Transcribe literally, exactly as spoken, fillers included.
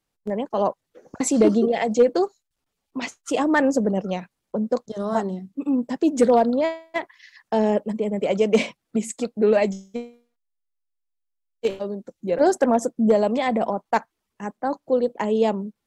sebenarnya kalau kasih dagingnya aja itu masih aman sebenarnya untuk jeroan ya. Mm, tapi jeroannya uh, nanti nanti aja deh, di skip dulu aja untuk jeroan. Terus termasuk di dalamnya ada otak atau kulit ayam.